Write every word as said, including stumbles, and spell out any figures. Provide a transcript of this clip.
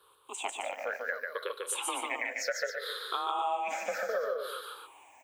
Okay, okay. um,